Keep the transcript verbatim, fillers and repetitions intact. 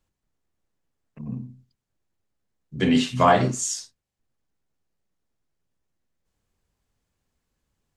Bin ich weiß?